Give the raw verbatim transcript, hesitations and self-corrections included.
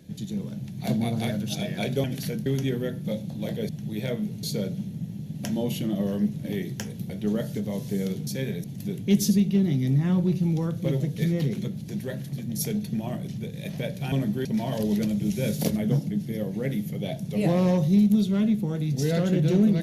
to do it. I, I, I understand. I, I don't agree with you, Rick, but like I, we have said, a motion or a, a directive out there that say that, that it's a beginning, and now we can work with it, the committee. It, but the directive didn't say tomorrow. At that time, I don't agree. Tomorrow we're going to do this, and I don't think they are ready for that. Yeah. Well, he was ready for it. He we started doing